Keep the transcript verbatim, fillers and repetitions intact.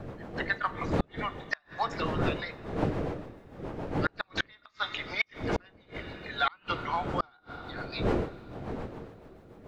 الدكاتره محصلين التعبات او العلاج. انت متخيل اصلا كميه التفاني اللي عنده ان هو يعني